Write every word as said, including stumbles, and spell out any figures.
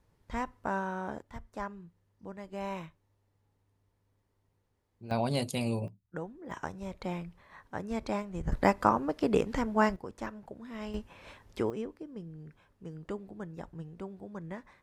Tháp uh, tháp Chăm, Bonaga. Là ở Nha Trang luôn. Đúng là ở Nha Trang. Ở Nha Trang thì thật ra có mấy cái điểm tham quan của Chăm cũng hay. Chủ yếu cái miền miền Trung của mình, dọc miền Trung của mình á